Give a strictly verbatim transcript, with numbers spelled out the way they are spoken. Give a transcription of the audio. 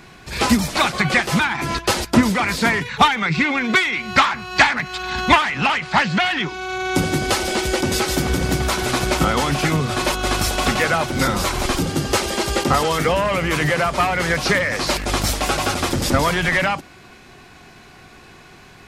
You've got to get mad. You've got to say, I'm a human being. God damn it. My life has value. I want you to get up now. I want all of you to get up out of your chairs. I want you to get up.